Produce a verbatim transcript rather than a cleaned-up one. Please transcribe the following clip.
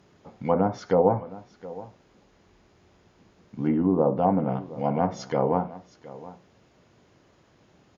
Wanaskawa. Liula Damana, Wanaskawa.